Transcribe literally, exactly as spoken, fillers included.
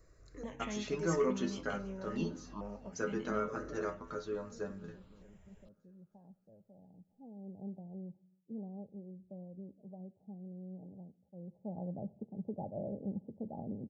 A przysięga uroczysta to nic? Zapytała pantera, pokazując zęby.